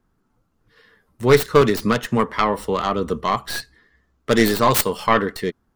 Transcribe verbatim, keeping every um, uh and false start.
VoiceCode is much more powerful out of the box, but it is also harder to